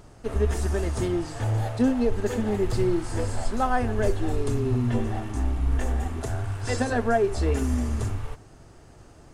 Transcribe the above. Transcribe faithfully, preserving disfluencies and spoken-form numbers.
For the disabilities, doing it for the communities, Sly and Reggie, celebrating.